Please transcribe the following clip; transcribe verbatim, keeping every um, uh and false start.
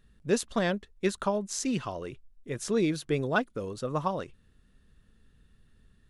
This plant is called sea holly, its leaves being like those of the holly.